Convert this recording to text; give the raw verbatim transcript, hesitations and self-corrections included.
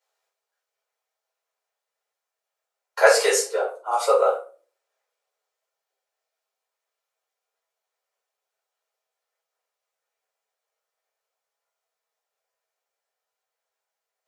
Kaç kez istiyorsun haftada?